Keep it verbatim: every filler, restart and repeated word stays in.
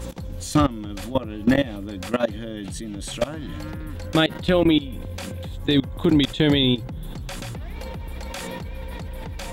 some of what are now the great herds in Australia. Mate, tell me there couldn't be too many